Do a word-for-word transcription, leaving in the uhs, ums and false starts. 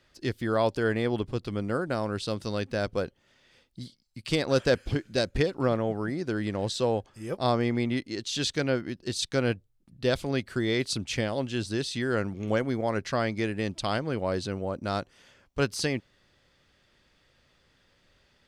if you're out there and able to put the manure down or something like that. But you, you can't let that that pit run over either, you know. So yep. um, I mean, it's just gonna it's gonna definitely create some challenges this year, and when we want to try and get it in timely wise and whatnot. But at the same